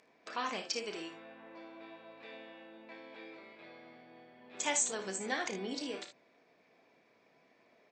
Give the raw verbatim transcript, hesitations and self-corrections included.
Productivity. Tesla was not immediate.